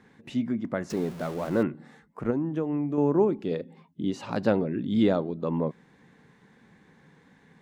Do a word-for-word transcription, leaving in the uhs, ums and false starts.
비극이 발생했다고 하는 그런 정도로 이렇게 이 사장을 이해하고 넘어.